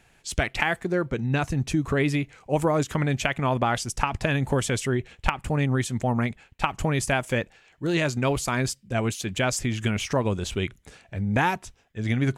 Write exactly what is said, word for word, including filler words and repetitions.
spectacular, but nothing too crazy. Overall, he's coming in checking all the boxes. Top ten in course history, top twenty in recent form rank, top twenty stat fit. Really has no signs that would suggest he's going to struggle this week. And that is going to be the